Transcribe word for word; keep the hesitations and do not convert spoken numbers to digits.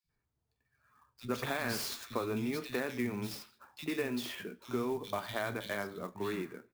The paths for the new stadiums didn't go ahead as agreed.